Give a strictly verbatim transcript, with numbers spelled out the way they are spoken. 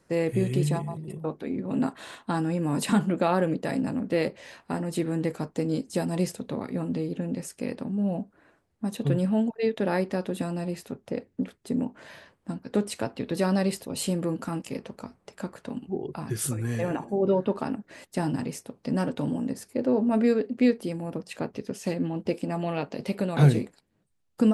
で、ビューティージャーナリストというような、あの、今はジャンルがあるみたいなので、あの、自分で勝手にジャーナリストとは呼んでいるんですけれども、まあ、ちょっと日本語で言うとライターとジャーナリストってどっちも、なんかどっちかっていうと、ジャーナリストは新聞関係とかって書くと思う、あ、そうですそういったようなね。報道とかのジャーナリストってなると思うんですけど、まあ、ビュー、ビューティーもどっちかっていうと専門的なものだったり、テクノロジー、はい。